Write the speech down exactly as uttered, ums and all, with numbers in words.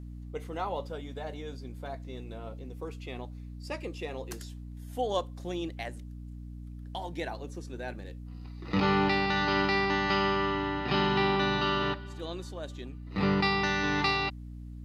But for now, I'll tell you that is, in fact, in uh, in the first channel. Second channel is full up clean as all get out. Let's listen to that a minute. Still on the Celestion.